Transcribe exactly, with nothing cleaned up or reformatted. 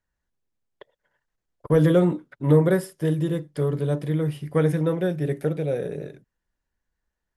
¿Cuál de los nombres del director de la trilogía? ¿Cuál es el nombre del director de la de-